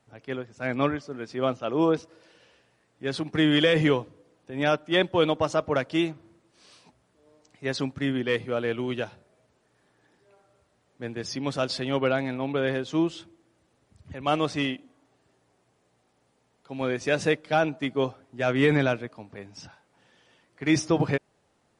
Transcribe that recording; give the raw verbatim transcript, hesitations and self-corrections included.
Aquí los que están en Norristown reciban saludos. Y es un privilegio. Tenía tiempo de no pasar por aquí. Y es un privilegio, aleluya. Bendecimos al Señor, verán, en el nombre de Jesús. Hermanos, y como decía ese cántico, ya viene la recompensa. Cristo